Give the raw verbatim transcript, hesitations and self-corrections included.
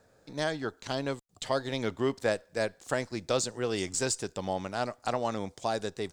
Now you're kind of targeting a group that, that frankly doesn't really exist at the moment. I don't I don't want to imply that they've